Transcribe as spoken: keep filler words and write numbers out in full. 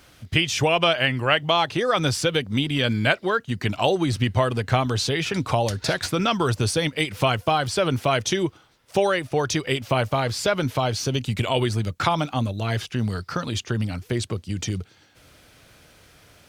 Pete Schwaba and Greg Bach here on the Civic Media Network. You can always be part of the conversation. Call or text. The number is the same, eight five five, seven five two, four eight four two, eight five five, seven five, Civic. You can always leave a comment on the live stream. We're currently streaming on Facebook, YouTube,